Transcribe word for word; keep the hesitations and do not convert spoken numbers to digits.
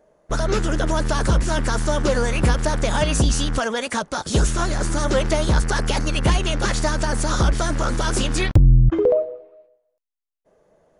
Mutlu'da mutfağa kapsar tasla buraları kapsar de öyle şişi paraları kapla. Yasla yasla burada yasla kendini kaybet baştan dansa harfan pon pon